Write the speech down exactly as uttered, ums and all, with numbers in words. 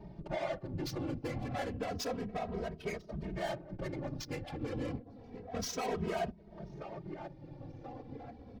part and do some of the things you might have done. Some people probably let cancer do that, depending on the state you live in. But so be it.